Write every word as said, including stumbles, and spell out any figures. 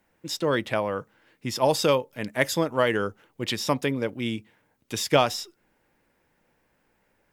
storyteller. He's also an excellent writer, which is something that we discuss